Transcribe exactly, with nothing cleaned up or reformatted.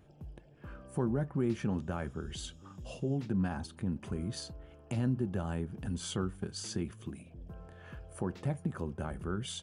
For recreational divers, hold the mask in place and the dive and surface safely. For technical divers,